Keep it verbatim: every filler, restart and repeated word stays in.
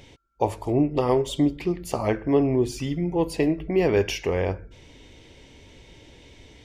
Auf Grundnahrungsmittel zahlt man nur sieben Prozent Mehrwertsteuer.